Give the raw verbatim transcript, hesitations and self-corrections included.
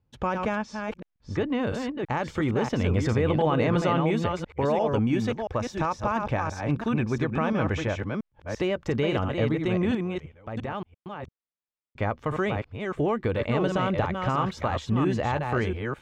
Podcast. Good news. Ad-free listening is available on Amazon Music, where all the music plus top podcasts included with your Prime membership. Stay up to date on everything new by downloading the app for free, or go to amazon dot com slash news ad free.